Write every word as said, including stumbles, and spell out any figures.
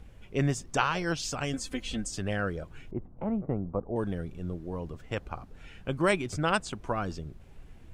In this dire science fiction scenario, it's anything but ordinary in the world of hip-hop. Now, Greg, it's not surprising